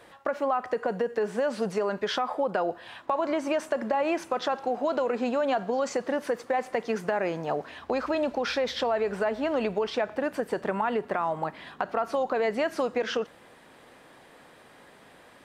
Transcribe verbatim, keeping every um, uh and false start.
Профілактыка дэ тэ зэ з удзелам пешаходаў. Паводле звестак ДАІ, з пачатку года ў рэгіёне адбылося трыццаць пяць такіх здарэнняў. У іх выніку шэсць чалавек загінулі, больш як трыццаць атрымалі траўмы. Адпрацоўка вядзецца ў першую